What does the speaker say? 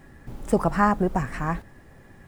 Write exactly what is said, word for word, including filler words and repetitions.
สุขภาพหรือเปล่าคะ